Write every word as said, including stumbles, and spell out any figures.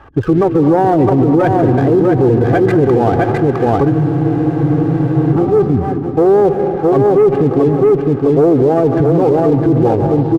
This would not arise from the rest of the able and passionate wife, passionate wife. But it wouldn't. Or, unfortunately, unfortunately, all wives are not really good ones.